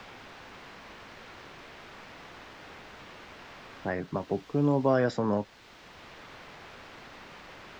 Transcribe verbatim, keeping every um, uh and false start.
はい。まあ僕の場合はその、